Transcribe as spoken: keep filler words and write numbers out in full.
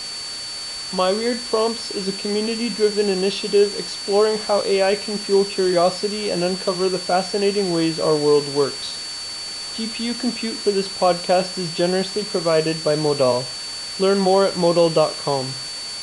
My Weird Prompts is a community-driven initiative exploring how A I can fuel curiosity and uncover the fascinating ways our world works. G P U compute for this podcast is generously provided by Modal. Learn more at modal dot com.